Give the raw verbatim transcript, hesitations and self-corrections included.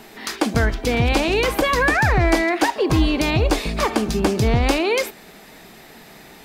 Birthdays to her! Happy B-Day! Happy B-Day!